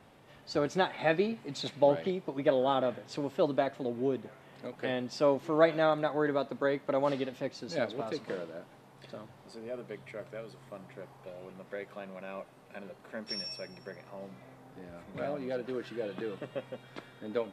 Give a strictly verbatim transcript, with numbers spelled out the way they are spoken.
So it's not heavy, it's just bulky, right. but we got a lot of it. So we'll fill the back full of wood. Okay. And so for right now, I'm not worried about the brake, but I want to get it fixed as yeah, soon as we'll possible. Yeah, we'll take care of that. So. so the other big truck, that was a fun trip. Uh, when the brake line went out, I ended up crimping it so I can bring it home. Yeah. Well, you got to do what you got to do. And don't